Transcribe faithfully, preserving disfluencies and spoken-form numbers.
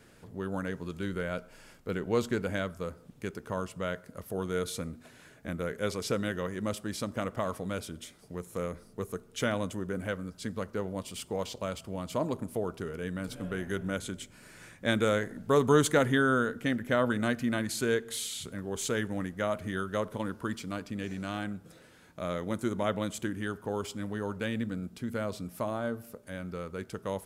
We weren't able to do that, but it was good to have the get the cars back for this. And and uh, as I said a minute ago, it must be some kind of powerful message with uh, with the challenge we've been having. It seems like the devil wants to squash the last one. So I'm looking forward to it. Amen. It's going to be a good message. And uh, Brother Bruce got here, came to Calvary in nineteen ninety-six, and was saved when he got here. God called him to preach in nineteen eighty-nine. Uh, went through the Bible Institute here, of course, and then we ordained him in two thousand five, and uh, they took off